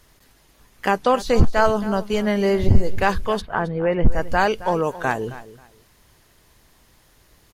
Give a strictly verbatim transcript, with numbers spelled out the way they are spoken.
catorce estados no tienen leyes de cascos a nivel estatal o local.